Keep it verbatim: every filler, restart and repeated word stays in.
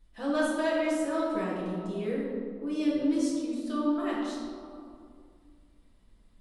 Tell us about yourself, Raggedy dear. We have missed you so much.